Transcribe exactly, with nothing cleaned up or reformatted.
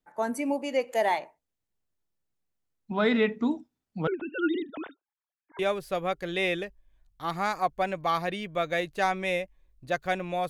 कौन सी मूवी देखकर आए? वही रेड टू। यव सभक लेल अहाँ अपन बाहरी बगैचामे जखन मौसम